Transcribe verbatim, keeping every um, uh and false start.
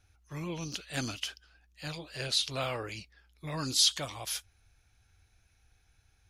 Roland Emmett, L. S. Lowry, Lawrence Scoff.